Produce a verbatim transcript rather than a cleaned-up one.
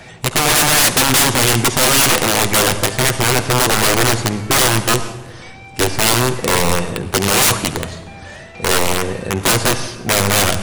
Esta manera de tendencia se empieza a ver en la que las personas se van haciendo como algunos implantes que son eh, tecnológicos. Eh, entonces, bueno, nada,